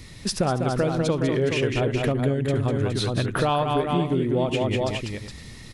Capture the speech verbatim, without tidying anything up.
This time, the presence of the airship had become known to hundreds, and crowds were eagerly watching it.